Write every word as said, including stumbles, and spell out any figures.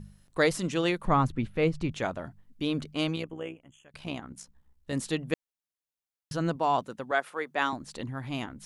Grace and Julia Crosby faced each other, beamed amiably, and shook hands, then stood vigilantly on the ball that the referee balanced in her hands.